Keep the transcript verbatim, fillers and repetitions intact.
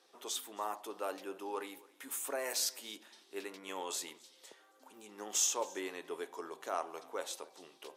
sfumato dagli odori più freschi e legnosi, quindi non so bene dove collocarlo, è questo appunto.